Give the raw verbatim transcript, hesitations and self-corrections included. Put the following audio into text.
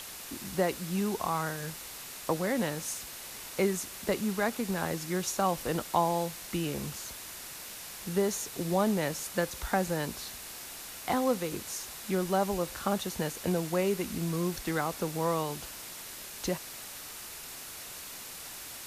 that you are awareness is that you recognize yourself in all beings. This oneness that's present elevates your level of consciousness and the way that you move throughout the world to